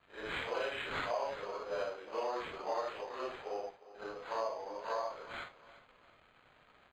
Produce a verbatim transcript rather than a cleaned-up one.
Inflation also that ignores the marginal principle in the problem of profits.